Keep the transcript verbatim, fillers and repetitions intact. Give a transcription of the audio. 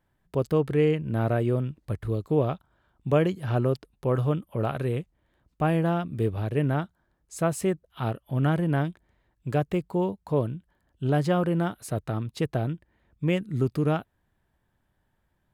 ᱯᱚᱛᱚᱵᱨᱮ ᱱᱟᱨᱟᱭᱚᱱ ᱯᱟᱹᱴᱷᱩᱣᱟᱹ ᱠᱚᱣᱟᱜ ᱵᱟᱹᱲᱤᱡ ᱦᱟᱞᱚᱛ ᱯᱚᱲᱦᱚᱱ ᱚᱲᱟᱜ ᱨᱮ ᱯᱟᱭᱲᱟ ᱵᱮᱵᱷᱟᱨ ᱨᱮᱱᱟᱜ ᱥᱟᱥᱮᱛ ᱟᱨ ᱚᱱᱟ ᱨᱮᱱᱟᱜ ᱜᱟᱛᱮᱠᱚ ᱠᱷᱚᱱ ᱞᱟᱡᱟᱣ ᱨᱮᱱᱟᱜ ᱥᱟᱛᱟᱢ ᱪᱮᱛᱟᱱ ᱢᱮᱫ ᱞᱩᱛᱩᱨᱟᱜ